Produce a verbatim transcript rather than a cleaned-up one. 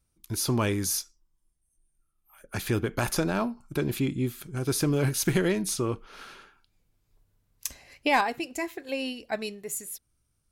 in some ways, I feel a bit better now. I don't know if you, you've had a similar experience or... Yeah, I think definitely, I mean, this is